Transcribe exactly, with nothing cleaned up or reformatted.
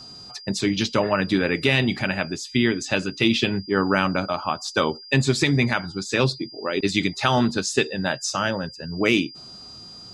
And so you just don't want to do that again. You kind of have this fear, this hesitation. You're around a, a hot stove. And so same thing happens with salespeople, right? Is you can tell them to sit in that silence and wait.